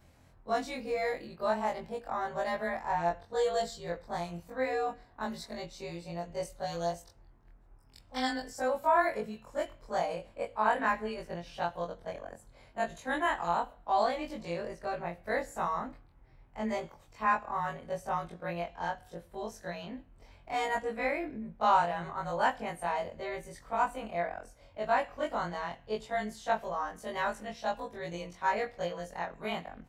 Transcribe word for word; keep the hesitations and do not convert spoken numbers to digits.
Once you're here, you go ahead and pick on whatever uh, playlist you're playing through. I'm just going to choose, you know, this playlist. And so far, if you click play, it automatically is going to shuffle the playlist. Now to turn that off, all I need to do is go to my first song and then tap on the song to bring it up to full screen. And at the very bottom on the left hand side, there is these crossing arrows. If I click on that, it turns shuffle on. So now it's going to shuffle through the entire playlist at random.